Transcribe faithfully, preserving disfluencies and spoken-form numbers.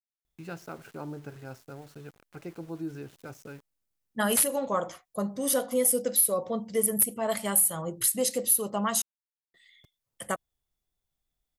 e já sabes realmente a reação, ou seja, para que é que eu vou dizer? Já sei. Não, isso eu concordo. Quando tu já conheces outra pessoa, a ponto de poderes antecipar a reação e de perceberes que a pessoa está mais